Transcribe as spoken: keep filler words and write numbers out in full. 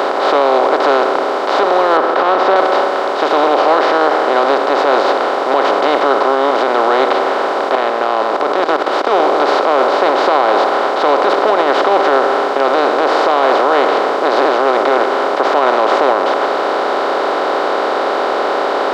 So it's a similar concept, it's just a little harsher. You know, this, this has much deeper grooves in the rake, and um, but these are still the uh, same size. So at this point in your sculpture, you know, this, this size rake is, is really good for finding those forms.